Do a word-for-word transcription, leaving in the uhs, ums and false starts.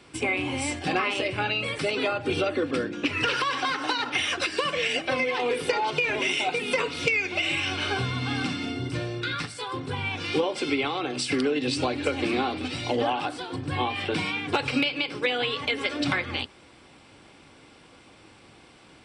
Serious. And I say, honey, thank God for Zuckerberg. And we always so cute. He's so cute. Well, to be honest, we really just like hooking up a lot, often. But commitment really isn't our thing.